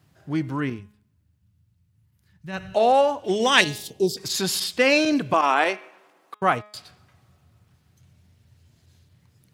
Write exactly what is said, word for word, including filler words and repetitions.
we breathe. That all life is sustained by Christ.